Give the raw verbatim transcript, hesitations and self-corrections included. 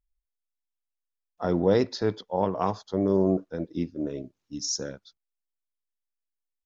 "I waited all afternoon and evening," he said.